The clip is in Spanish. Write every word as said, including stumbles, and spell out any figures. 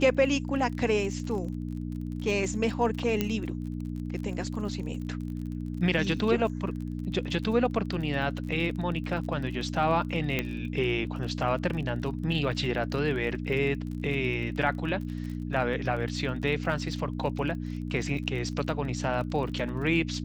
¿Qué película crees tú que es mejor que el libro? Que tengas conocimiento. Mira, y yo tuve yo... la yo, yo tuve la oportunidad, eh, Mónica, cuando yo estaba en el eh, cuando estaba terminando mi bachillerato de ver eh, eh, Drácula, la, la versión de Francis Ford Coppola, que es, que es protagonizada por Keanu Reeves,